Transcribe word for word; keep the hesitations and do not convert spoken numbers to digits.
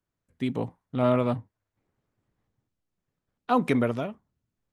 tipo, la verdad. Aunque en verdad.